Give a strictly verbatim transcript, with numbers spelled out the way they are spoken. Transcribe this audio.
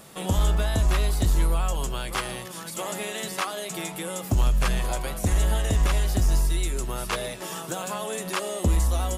One bad bitch and she ride with my gang. Smoking and solid, get good for my pain. I bet ten hundred bands just to see you, my babe. Know how we do it, we slide.